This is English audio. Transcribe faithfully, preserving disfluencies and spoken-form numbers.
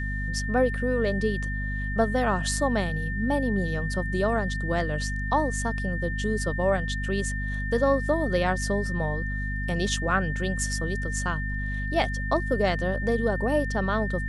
Very cruel indeed, but there are so many, many millions of the orange dwellers, all sucking the juice of orange trees, that although they are so small, and each one drinks so little sap, yet altogether they do a great amount of